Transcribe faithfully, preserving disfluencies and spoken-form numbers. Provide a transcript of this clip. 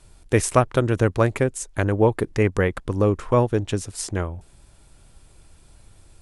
They slept under their blankets and awoke at daybreak below twelve inches of snow.